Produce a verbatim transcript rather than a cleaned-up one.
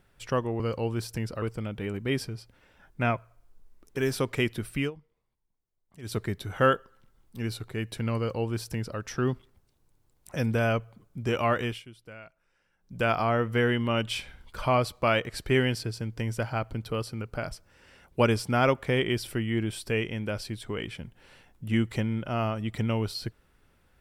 struggle with it. All these things are within a daily basis. Now, it is okay to feel. It is okay to hurt. It is okay to know that all these things are true, and that there are issues that that are very much caused by experiences and things that happened to us in the past. What is not okay is for you to stay in that situation. You can uh, you can always